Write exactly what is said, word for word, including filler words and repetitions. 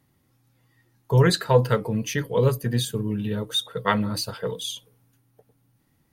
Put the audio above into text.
გორის ქალთა გუნდში ყველას დიდი სურვილი აქვს ქვეყანა ასახელოს.